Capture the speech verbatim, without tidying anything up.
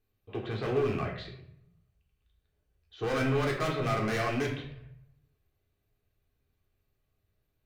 lunnaiksi. Suomen nuori kansanarmeija on nyt